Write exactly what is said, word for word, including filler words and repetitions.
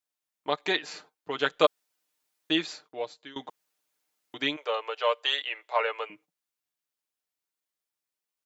Markets projected Conservatives was still holding the majority in Parliament.